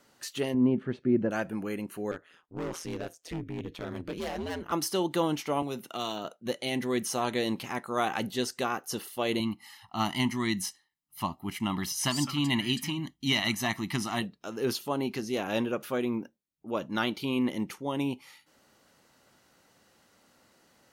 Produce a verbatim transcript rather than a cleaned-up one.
Next-gen Need for Speed that I've been waiting for. We'll see. That's to be determined. But yeah, and then I'm still going strong with uh, the Android saga in Kakarot. I just got to fighting uh, androids. Fuck, which numbers? seventeen, seventeen and eighteen? Yeah, exactly. Because I it was funny because, yeah, I ended up fighting, what, nineteen and twenty.